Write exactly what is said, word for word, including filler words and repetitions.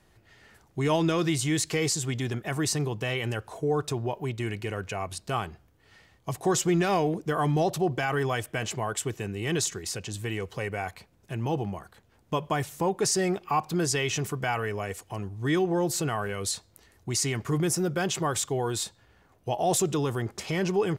We all know these use cases. We do them every single day, and they're core to what we do to get our jobs done. Of course, we know there are multiple battery life benchmarks within the industry, such as Video Playback and MobileMark. But by focusing optimization for battery life on real-world scenarios, we see improvements in the benchmark scores while also delivering tangible improvements